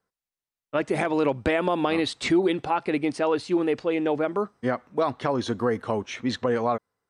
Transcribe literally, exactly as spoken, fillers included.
I like to have a little Bama minus two in pocket against L S U when they play in November. Yeah, well, Kelly's a great coach. He's played a lot of